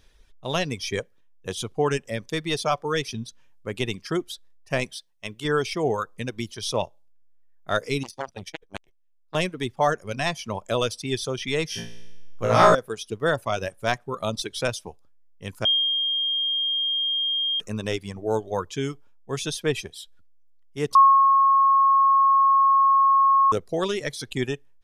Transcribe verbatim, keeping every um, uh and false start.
a landing ship that supported amphibious operations by getting troops, tanks, and gear ashore in a beach assault. Our eighty-something shipmate claimed to be part of a national L S T association, but our efforts to verify that fact were unsuccessful. In fact, in the Navy in World War Two were suspicious. He had the poorly executed